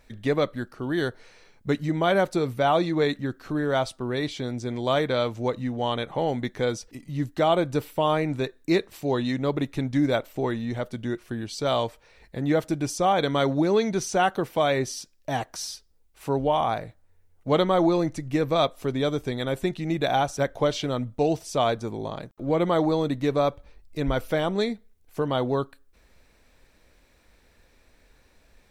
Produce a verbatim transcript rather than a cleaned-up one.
give up your career, but you might have to evaluate your career aspirations in light of what you want at home, because you've got to define the it for you. Nobody can do that for you. You have to do it for yourself. And you have to decide, am I willing to sacrifice X for Y? What am I willing to give up for the other thing? And I think you need to ask that question on both sides of the line. What am I willing to give up in my family for my work?